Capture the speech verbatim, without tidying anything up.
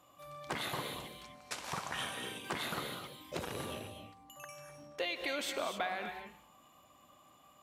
Thank you, Snowman.